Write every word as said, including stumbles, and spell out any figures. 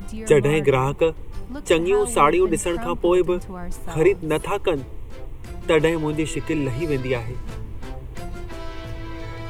जॾहिं ग्राहक चङियूं साड़ियूं ॾिसण खां पोइ बि ख़रीद नथा कनि, तॾहिं मुंहिंजी शिकिल लही वेंदी आहे।